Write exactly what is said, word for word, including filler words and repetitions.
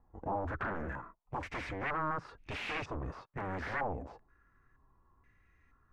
overcome them. It's this willingness, decisiveness, and resilience